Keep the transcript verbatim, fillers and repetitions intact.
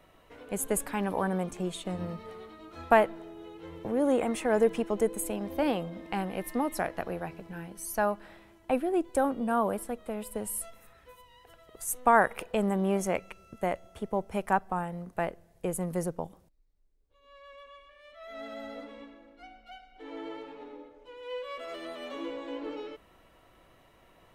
It's this kind of ornamentation, but really I'm sure other people did the same thing, and it's Mozart that we recognize. So I really don't know. It's like there's this spark in the music that people pick up on but is invisible.